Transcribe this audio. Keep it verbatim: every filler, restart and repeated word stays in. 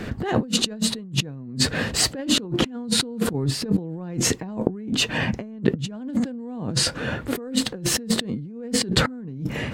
That was Justin Jones, Special Counsel for Civil Rights Outreach, and Jonathan Ross, First Assistant U S Attorney